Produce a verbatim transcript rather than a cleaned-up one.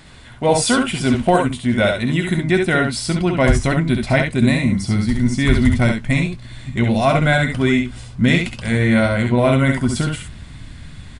Well, search is important to do that, and you can get there simply by starting to type the name. So as you can see, as we type paint, it will automatically make a, uh, it will automatically search